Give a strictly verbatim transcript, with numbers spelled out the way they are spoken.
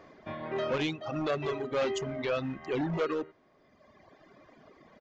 어린 감람나무가 존귀한 열매로